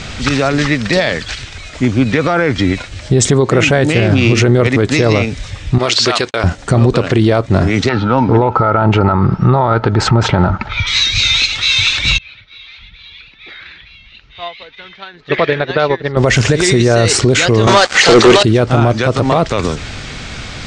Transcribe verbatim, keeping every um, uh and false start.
Если вы украшаете уже мертвое тело, может быть, это кому-то приятно, лока оранженом, но это бессмысленно. Прабхупада, иногда во время ваших лекций я слышу, что вы говорите «ята мат тата пат».